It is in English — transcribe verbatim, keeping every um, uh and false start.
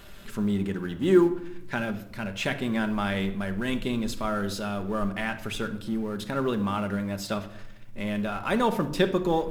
for me to get a review, kind of kind of checking on my, my ranking as far as uh, where I'm at for certain keywords, kind of really monitoring that stuff. And uh, I know from typical